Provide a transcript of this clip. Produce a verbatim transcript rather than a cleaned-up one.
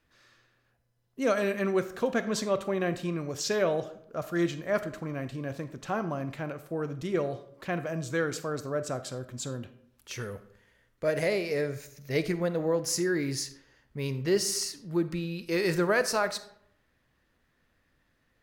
You know, and, and with Kopech missing all twenty nineteen and with Sale, a free agent after twenty nineteen, I think the timeline kind of for the deal kind of ends there as far as the Red Sox are concerned. True. But hey, if they could win the World Series, I mean, this would be, if the Red Sox